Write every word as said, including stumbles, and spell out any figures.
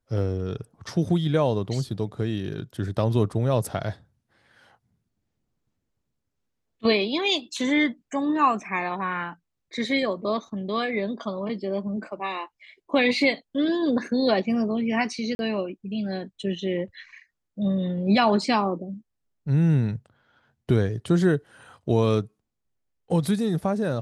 呃，出乎意料的东西都可以就是当做中药材。对，因为其实中药材的话，其实有的很多人可能会觉得很可怕，或者是嗯很恶心的东西，它其实都有一定的就是嗯药效的。嗯，对，就是我我最近发现